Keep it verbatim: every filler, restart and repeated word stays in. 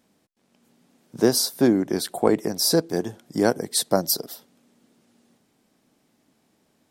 This food is quite insipid, yet expensive.